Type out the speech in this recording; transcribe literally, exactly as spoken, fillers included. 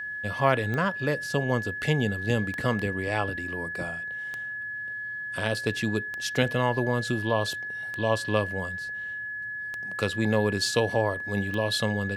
and heart and not let someone's opinion of them become their reality, Lord God. I ask that you would strengthen all the ones who've lost lost loved ones, because we know it is so hard when you lost someone that